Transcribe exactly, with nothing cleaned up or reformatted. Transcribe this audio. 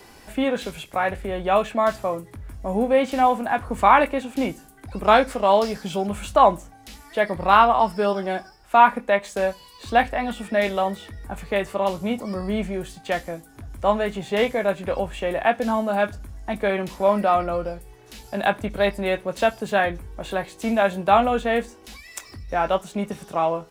Virussen verspreiden via jouw smartphone. Maar hoe weet je nou of een app gevaarlijk is of niet? Gebruik vooral je gezonde verstand. Check op rare afbeeldingen, vage teksten, slecht Engels of Nederlands en vergeet vooral ook niet om de reviews te checken. Dan weet je zeker dat je de officiële app in handen hebt en kun je hem gewoon downloaden. Een app die pretendeert WhatsApp te zijn, maar slechts tienduizend downloads heeft, ja, dat is niet te vertrouwen.